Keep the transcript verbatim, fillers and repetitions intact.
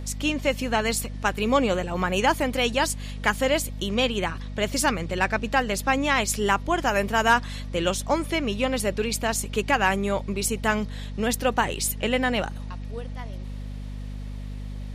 quince ciudades patrimonio de la humanidad, entre ellas Cáceres y Mérida. Precisamente la capital de España es la puerta de entrada de los once millones de turistas que cada año visitan nuestro país. Elena Nevado. A puerta de